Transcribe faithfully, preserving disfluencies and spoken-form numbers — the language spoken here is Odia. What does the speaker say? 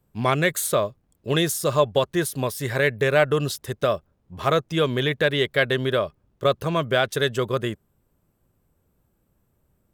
ମାନେକ୍‌ଶ ଉଣେଇଶ ଶହ ବତିଶ ମସିହାରେ ଡେରାଡୁନ୍-ସ୍ଥିତ ଭାରତୀୟ ମିଲିଟାରୀ ଏକାଡେମୀର ପ୍ରଥମ ବ୍ୟାଚ୍‌ରେ ଯୋଗ ଦେଇ ।